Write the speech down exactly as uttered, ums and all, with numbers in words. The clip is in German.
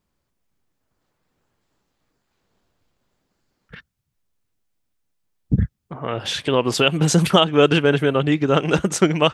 Ah, Ich glaube, das wäre ein bisschen fragwürdig, wenn ich mir noch nie Gedanken dazu gemacht